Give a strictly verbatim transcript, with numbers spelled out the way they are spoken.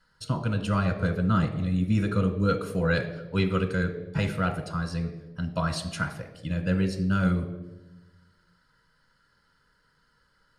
it's not going to dry up overnight. You know, you've either got to work for it or you've got to go pay for advertising and buy some traffic. You know, there is no